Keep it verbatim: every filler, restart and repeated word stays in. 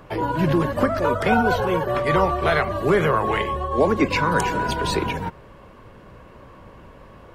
You do it quickly, painlessly. You don't let them wither away. What would you charge for this procedure?